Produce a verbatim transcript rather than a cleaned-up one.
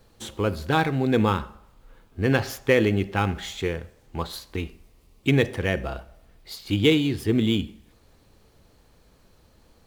З плацдарму нема, не настелені там ще мости. І не треба з цієї землі